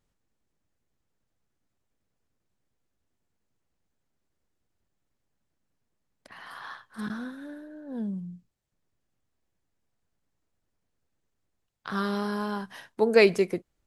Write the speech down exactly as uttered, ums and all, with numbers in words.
아, 아, 뭔가 이제 그